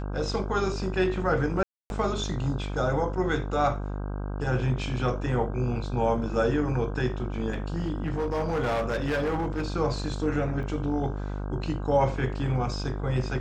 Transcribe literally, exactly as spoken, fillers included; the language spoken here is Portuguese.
Essas são coisas assim que a gente vai vendo, mas eu vou fazer o seguinte, cara, eu vou aproveitar que a gente já tem alguns nomes aí, eu anotei tudinho aqui e vou dar uma olhada. E aí eu vou ver se eu assisto hoje à noite, eu dou o kickoff aqui numa sequência